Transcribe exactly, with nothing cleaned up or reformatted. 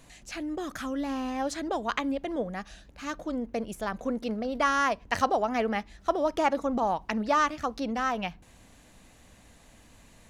ฉันบอกเขาแล้วฉันบอกว่าอันนี้เป็นหมูนะถ้าคุณเป็นอิสลามคุณกินไม่ได้แต่เขาบอกว่าไงรู้ไหมเขาบอกว่าแกเป็นคนบอกอนุญาตให้เขากินได้ไง